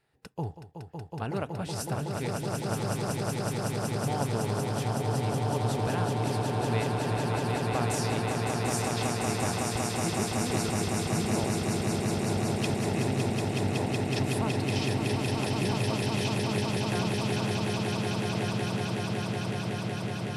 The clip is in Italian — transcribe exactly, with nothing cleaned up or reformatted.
Oh, oh, oh, oh, ma allora qua ci sta anche un modo, diciamo così, un modo superato dove passi